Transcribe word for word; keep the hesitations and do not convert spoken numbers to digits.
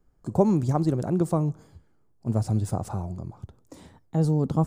gekommen? Wie haben Sie damit angefangen und was haben Sie für Erfahrungen gemacht? Also darauf